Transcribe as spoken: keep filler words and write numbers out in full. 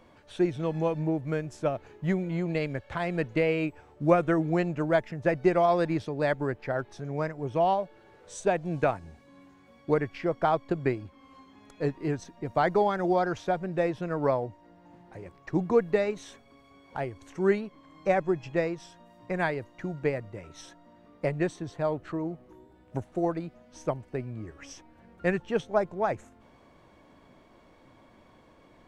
seasonal movements, uh, you, you name it, time of day, weather, wind directions. I did all of these elaborate charts, and when it was all said and done, what it shook out to be it is if I go on the water seven days in a row, I have two good days, I have three average days, and I have two bad days. And this has held true for forty something years. And it's just like life.